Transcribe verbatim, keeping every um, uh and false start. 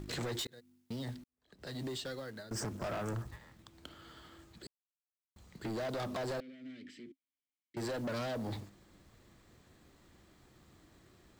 Que vai tirar de minha. Tá de deixar guardado essa parada. Obrigado, rapaziada. Se quiser brabo.